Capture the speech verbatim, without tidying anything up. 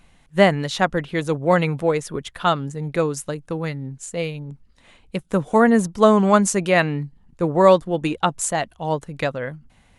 Then the shepherd hears a warning voice which comes and goes like the wind, saying, "If the horn is blown once again, the world will be upset altogether."